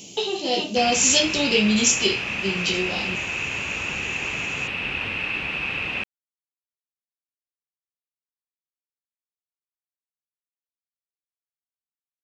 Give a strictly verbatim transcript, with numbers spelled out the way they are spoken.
like the season two they released it in J one.